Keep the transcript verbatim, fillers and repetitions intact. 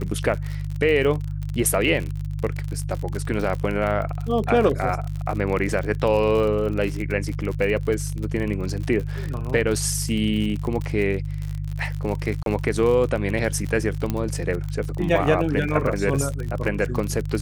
buscar, pero, y está bien, porque pues tampoco es que uno se va a poner a, no, claro, a, a, a memorizarse todo, la, la enciclopedia pues no tiene ningún sentido, no, no. Pero sí como que como que como que eso también ejercita de cierto modo el cerebro, ¿cierto? Como ya, ya no, aprender, ya no aprender, aprender conceptos